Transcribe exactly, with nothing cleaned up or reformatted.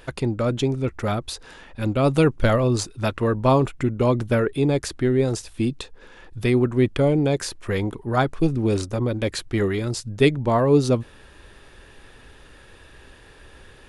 in dodging the traps and other perils that were bound to dog their inexperienced feet, they would return next spring, ripe with wisdom and experience, dig burrows of